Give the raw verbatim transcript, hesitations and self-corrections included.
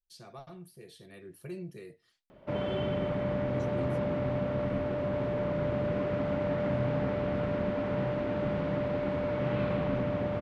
avances en el frente.